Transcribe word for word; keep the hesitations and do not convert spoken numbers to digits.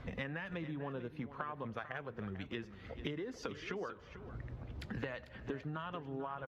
And that may be one of the few problems I have with the movie, is it is so short that there's not a lot of